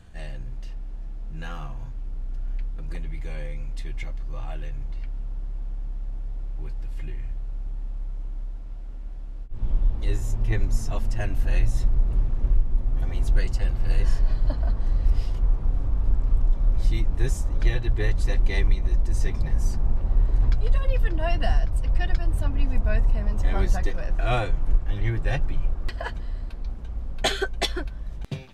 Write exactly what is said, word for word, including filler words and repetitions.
and now I'm going to be going to a tropical island with the flu. Is Kim's soft tan face, I mean spray tan face. She, this, you're the bitch that gave me the, the sickness. You don't even know that. It could have been somebody we both came into it contact with. Oh, and who would that be?